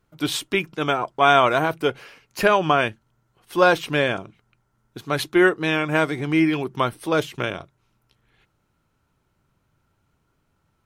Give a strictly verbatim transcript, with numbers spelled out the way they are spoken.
to speak them out loud. I have to tell my flesh man. It's my spirit man having a meeting with my flesh man.